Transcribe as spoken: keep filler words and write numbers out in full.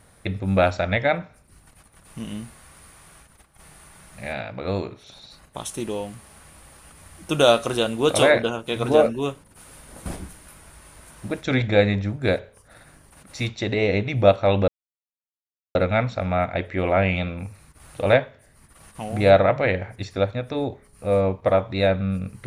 Bikin pembahasannya kan? Mm-mm. Ya, bagus. Pasti dong. Itu udah kerjaan gue, Cok. Udah kayak kerjaan gue. Gue curiganya juga si C D A ini bakal barengan sama I P O lain. Soalnya oh. biar apa ya, istilahnya tuh uh, perhatian